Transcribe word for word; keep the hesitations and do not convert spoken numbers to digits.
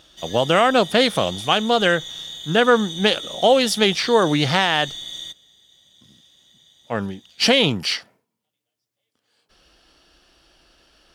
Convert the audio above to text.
Well, there are no payphones. My mother never, ma- always made sure we had, pardon me, change.